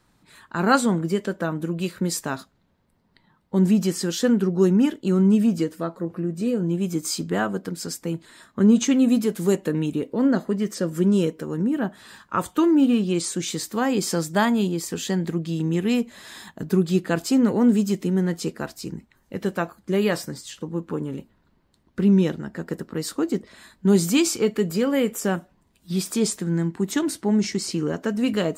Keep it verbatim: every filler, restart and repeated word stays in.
А раз он где-то там, в других местах, он видит совершенно другой мир, и он не видит вокруг людей, он не видит себя в этом состоянии. Он ничего не видит в этом мире. Он находится вне этого мира. А в том мире есть существа, есть создания, есть совершенно другие миры, другие картины. Он видит именно те картины. Это так, для ясности, чтобы вы поняли примерно, как это происходит. Но здесь это делается естественным путем с помощью силы. Отодвигает